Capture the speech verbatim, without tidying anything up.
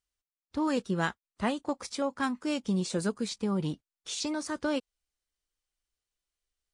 当駅は大国町管区駅に所属しており、岸の里駅